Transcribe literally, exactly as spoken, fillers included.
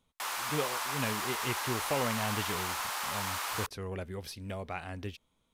you know, if you're following And Digital on Twitter or whatever, you obviously know about And Digital.